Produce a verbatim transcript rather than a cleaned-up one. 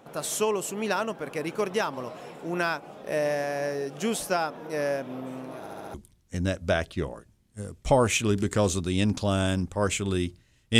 Solo su Milano, perché ricordiamolo, una eh, giusta eh, in that backyard, uh, partially because of the incline, partially